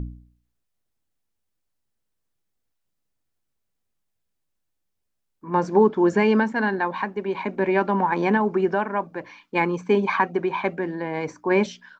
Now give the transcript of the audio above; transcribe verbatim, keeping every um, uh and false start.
مظبوط. وزي مثلا لو حد بيحب رياضة معينة وبيدرب، يعني سي حد بيحب السكواش